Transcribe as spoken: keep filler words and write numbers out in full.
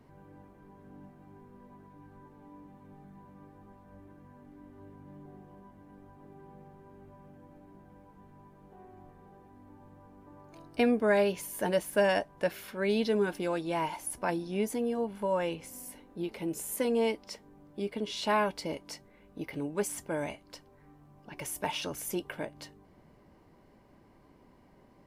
Embrace and assert the freedom of your yes by using your voice. You can sing it, you can shout it, you can whisper it like a special secret.